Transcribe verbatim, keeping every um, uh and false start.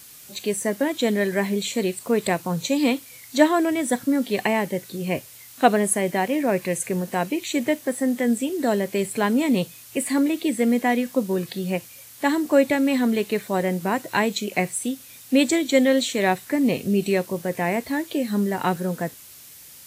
फौज के सरबराह जनरल राहिल शरीफ कोयटा पहुंचे हैं, जहां उन्होंने जख्मियों की अयादत की है। खबर रसां इदारे रॉयटर्स के मुताबिक शिद्दत पसंद तंजीम दौलत इस्लामिया ने इस हमले की जिम्मेदारी कबूल की है। ताहम कोयटा में हमले के फौरन बाद आई जी एफ सी मेजर जनरल शराफकन ने मीडिया को बताया था कि हमला आवरों का